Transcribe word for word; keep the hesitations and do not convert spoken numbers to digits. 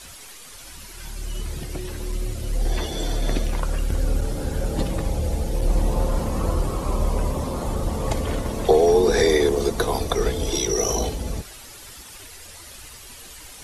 All hail the conquering hero.